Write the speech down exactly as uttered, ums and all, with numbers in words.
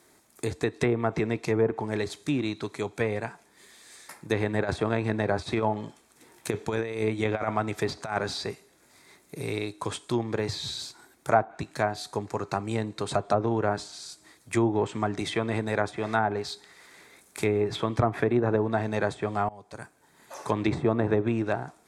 Este tema tiene que ver con el espíritu que opera de generación en generación, que puede llegar a manifestarse, eh, costumbres, prácticas, comportamientos, ataduras, yugos, maldiciones generacionales que son transferidas de una generación a otra, condiciones de vida,